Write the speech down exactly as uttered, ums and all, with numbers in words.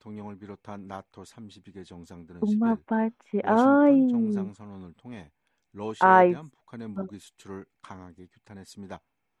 대통령을 비롯한 나토 삼십이 개 정상들은 십일 워싱턴 정상선언을 통해 러시아에 대한 북한의 무기 수출을 강하게 규탄했습니다.